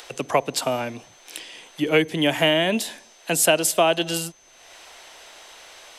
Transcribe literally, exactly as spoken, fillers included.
at the proper time. You open your hand and satisfy the desire.